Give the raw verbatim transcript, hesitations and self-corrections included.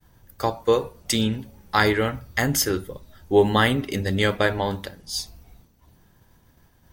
Copper, tin, iron and silver were mined in the nearby mountains.